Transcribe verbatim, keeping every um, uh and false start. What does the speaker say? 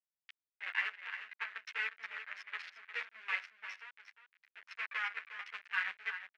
Meistens